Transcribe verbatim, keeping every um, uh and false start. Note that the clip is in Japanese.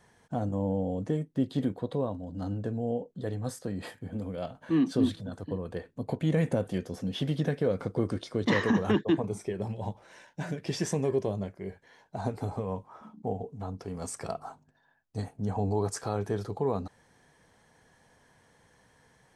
あの、で、できることはもう何でもやりますというのがうん、うん、正直なところで、まあ、コピーライターっていうとその響きだけはかっこよく聞こえちゃうところがあると思うんですけれども、あの決してそんなことはなく、あの、もう何と言いますか、ね、日本語が使われているところは